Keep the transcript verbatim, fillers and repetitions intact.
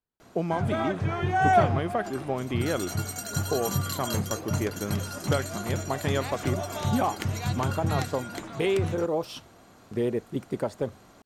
Om man vill, då kan man ju faktiskt vara en del av församlingsfakultetens verksamhet. Man kan hjälpa till. Ja, man kan alltså be för oss. Det är det viktigaste.